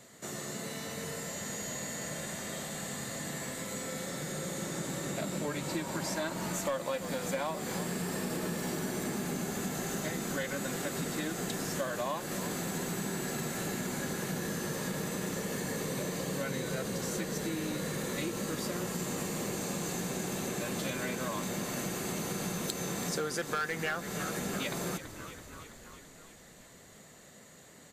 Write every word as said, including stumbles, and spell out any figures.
At forty-two percent, start light goes out. Okay, greater than fifty-two, start off. Running it up to sixty-eight percent, and then generator on. So is it burning now? Yeah.